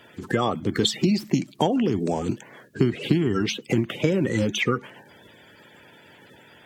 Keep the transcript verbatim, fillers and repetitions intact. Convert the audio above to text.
of God, because he's the only one who hears and can answer